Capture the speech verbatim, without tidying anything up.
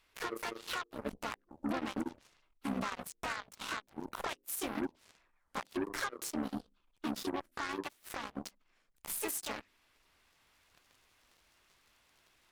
with that woman, and that is bound to happen quite soon. But he will come to me, and he will find a friend, the sister.